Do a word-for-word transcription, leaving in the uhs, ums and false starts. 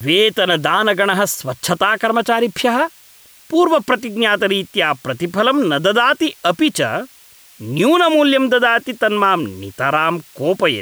वेतनदानगणः स्वच्छताकर्मचारिभ्यः पूर्वप्रतिज्ञातरीत्या प्रतिफलं न ददाति अपि च न्यूनमूल्यं ददाति तन्मां नितरां कोपयति।